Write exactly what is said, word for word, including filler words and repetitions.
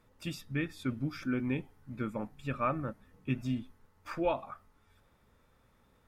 Thisbé se bouche le nez devant Pyrame et dit: Pouah!